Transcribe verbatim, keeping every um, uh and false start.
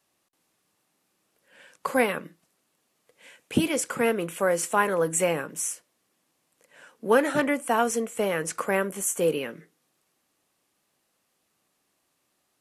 Cram. Pete is cramming for his final exams. one hundred thousand fans crammed the stadium.